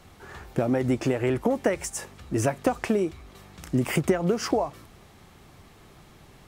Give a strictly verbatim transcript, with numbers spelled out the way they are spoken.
permet d'éclairer le contexte, les acteurs clés, les critères de choix.